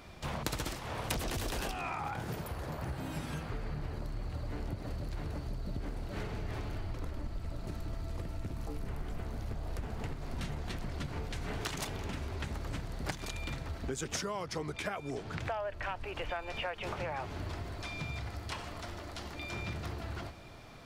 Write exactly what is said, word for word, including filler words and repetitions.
There's a charge on the catwalk. Solid copy. Disarm the charge and clear out.